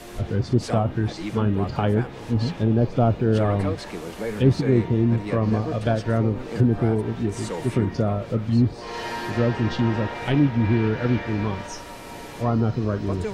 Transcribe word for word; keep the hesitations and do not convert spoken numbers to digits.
Doctor switched doctors when he retired, mm-hmm. and the next doctor um, basically came from a, a background of chemical, you know, different uh, abuse, drugs, and she was like, "I need you here every three months, or I'm not going to write you."